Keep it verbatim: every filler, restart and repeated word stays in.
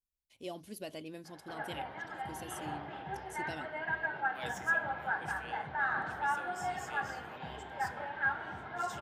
Et en plus, bah, tu as les mêmes centres d'intérêt. Je trouve que ça, c'est c'est pas mal. Ouais, c'est ça. Moi, je fais, je fais ça aussi. C'est c'est vraiment, je pense, euh,